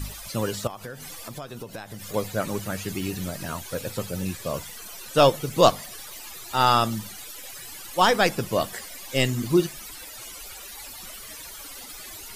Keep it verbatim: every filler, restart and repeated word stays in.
similar to soccer. I'm probably going to go back and forth because I don't know which one I should be using right now, but that's okay, I'm going to use both. So, the book. Um, why write the book? And who's...